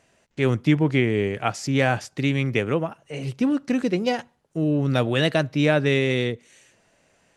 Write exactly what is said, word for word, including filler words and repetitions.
que es un tipo que hacía streaming de broma. El tipo creo que tenía una buena cantidad de,